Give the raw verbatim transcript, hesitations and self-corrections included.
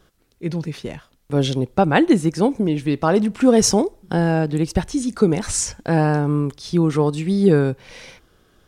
et dont tu es fière ? Bah, j'en ai pas mal des exemples, mais je vais parler du plus récent, euh, de l'expertise e-commerce, euh, qui aujourd'hui... Euh,